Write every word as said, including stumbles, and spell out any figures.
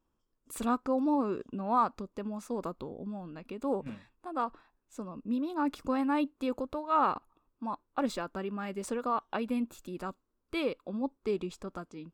辛く思うのはとってもそうだと思うんだけど、うん、ただその耳が聞こえないっていうことが、まあ、ある種当たり前でそれがアイデンティティだって思っている人たちに